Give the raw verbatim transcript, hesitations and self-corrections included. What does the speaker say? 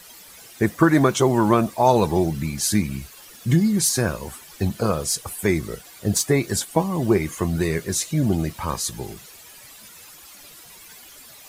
They've pretty much overrun all of old D C. Do yourself and us a favor and stay as far away from there as humanly possible.